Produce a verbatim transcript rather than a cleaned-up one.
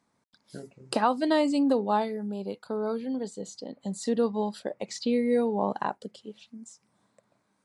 Galvanizing the wire made it corrosion resistant and suitable for exterior wall applications.